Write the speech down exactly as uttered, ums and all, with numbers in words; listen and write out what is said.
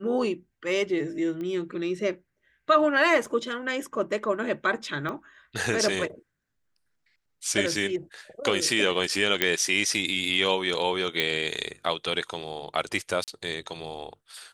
muy pelles, Dios mío, que uno dice, pues uno las escucha en una discoteca, uno se parcha, ¿no? Pero Sí, pues, sí, pero sí. sí, uy, Coincido, coincido en lo que decís y, y- y obvio, obvio que autores como artistas, eh, como